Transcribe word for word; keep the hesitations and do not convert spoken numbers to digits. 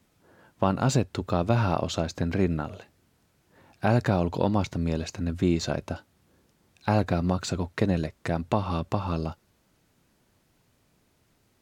vaan asettukaa vähäosaisten rinnalle. Älkää olko omasta mielestänne viisaita, älkää maksako kenellekään pahaa pahalla,